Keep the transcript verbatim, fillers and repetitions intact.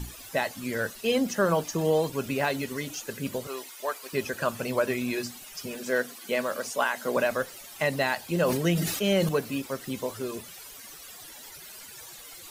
that your internal tools would be how you'd reach the people who work with you at your company, whether you use Teams or Yammer or Slack or whatever, and that, you know, LinkedIn would be for people who